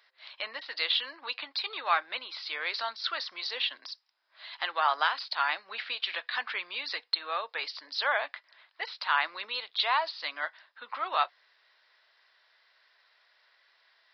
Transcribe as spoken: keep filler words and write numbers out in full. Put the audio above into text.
In this edition, we continue our mini-series on Swiss musicians. And while last time we featured a country music duo based in Zurich, this time we meet a jazz singer who grew up